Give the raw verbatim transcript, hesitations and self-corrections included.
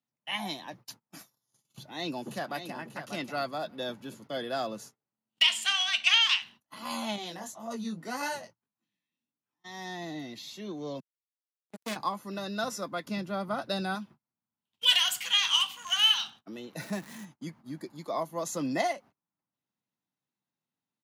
Dang, I, I ain't gonna cap. I can't, I can't, I can't drive out there just for thirty dollars. That's all I got. Dang, that's all you got? Dang, shoot, well, I can't offer nothing else up. I can't drive out there now. What else could I offer up? I mean, you you could you could offer up some neck.